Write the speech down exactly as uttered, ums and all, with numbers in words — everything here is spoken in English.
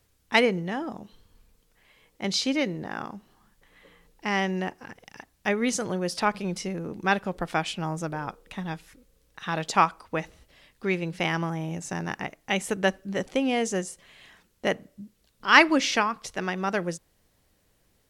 I didn't know. And she didn't know. And I, I recently was talking to medical professionals about kind of how to talk with grieving families. And I, I said that the thing is, is that I was shocked that my mother was